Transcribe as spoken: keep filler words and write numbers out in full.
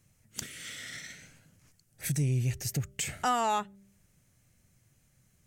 För det är jättestort. Ja.